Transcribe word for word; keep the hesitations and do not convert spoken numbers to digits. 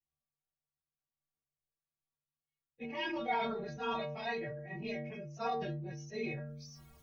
The camel driver was not a fighter, and he had consulted with seers.